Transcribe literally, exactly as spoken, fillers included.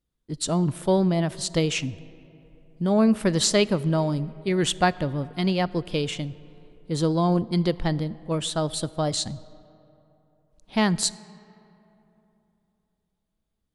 its own full manifestation. Knowing for the sake of knowing, irrespective of any application, is alone independent or self-sufficing. Hence,